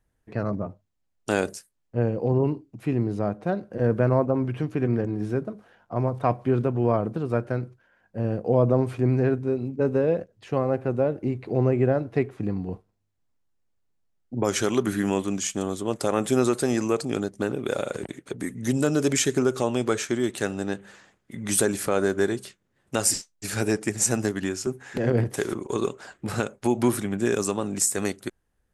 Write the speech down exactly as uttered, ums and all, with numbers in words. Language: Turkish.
adam. Evet. Ee, onun filmi zaten. Ee, ben o adamın bütün filmlerini izledim. Ama Top birde bu vardır. Zaten e, o adamın filmlerinde de şu ana kadar ilk ona giren tek film bu. Başarılı bir film olduğunu düşünüyorum o zaman. Tarantino zaten yılların yönetmeni ve e, bir- gündemde de bir şekilde kalmayı başarıyor kendini güzel ifade ederek. Nasıl ifade ettiğini sen de biliyorsun. Evet. Tabii o zaman, bu, bu filmi de o zaman listeme ekliyorum.